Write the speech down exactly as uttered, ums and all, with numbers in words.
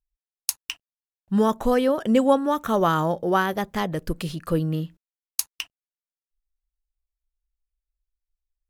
Mwaka ũyũ nĩguo mwaka wao wa gatandatũ kĩhiko-inĩ.